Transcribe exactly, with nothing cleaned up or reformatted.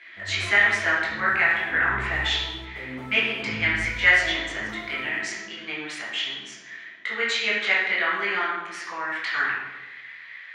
She set herself to work after her own fashion, making to him suggestions as to dinners and evening receptions, to which he objected only on the score of time.